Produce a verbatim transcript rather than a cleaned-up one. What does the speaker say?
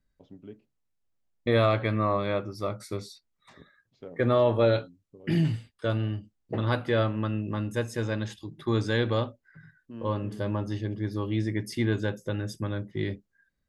aus dem Blick. Ja, genau, ja, du sagst es. Ist ja, ist ja Genau, weil schon verrückt. dann, man hat ja, man, man setzt ja seine Struktur selber. Und Mhm. wenn man sich irgendwie so riesige Ziele setzt, dann ist man irgendwie